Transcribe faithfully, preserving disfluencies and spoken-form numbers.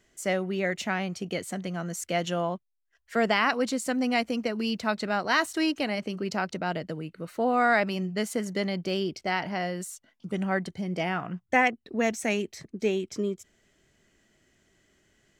So we are trying to get something on the schedule for that, which is something I think that we talked about last week. And I think we talked about it the week before. I mean, this has been a date that has been hard to pin down. That website date needs